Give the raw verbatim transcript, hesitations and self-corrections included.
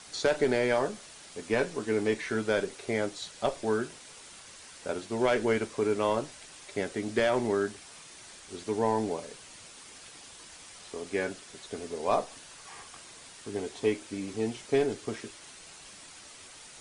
Second A-arm, again, we're going to make sure that it cants upward. That is the right way to put it on. Canting downward is the wrong way. So again, it's going to go up. We're going to take the hinge pin and push it